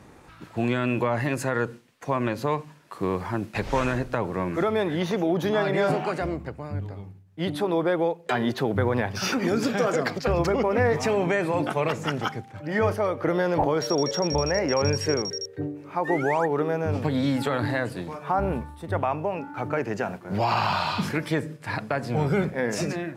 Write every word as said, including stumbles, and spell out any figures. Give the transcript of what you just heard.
공연과 행사를 포함해서 그 한 백 번을 했다 그러면. 그러면 이십오 주년이면 연습까지 하면 백 번 하겠다. 이천오백 원, 아니 이천오백 원이 아니지. 연습도 하잖아. 이천오백 번에 이천오백 원 걸었으면 좋겠다. 리허설 그러면은 벌써 오천 번에 연습하고 뭐 하고 그러면은 이 절 해야지. 한 진짜 만 번 가까이 되지 않을까요? 와, 그렇게 따지면. 어, 그래. 네.